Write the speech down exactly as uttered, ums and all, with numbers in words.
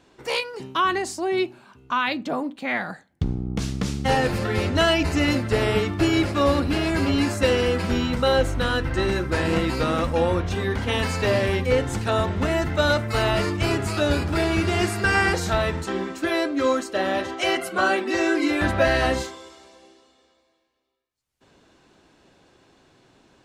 thing? Honestly, I don't care. Every night and day, people hear me say we must not delay. The old year can't stay. It's come with a flash. It's the greatest smash. Time to trim your stash. It's my New Year's bash.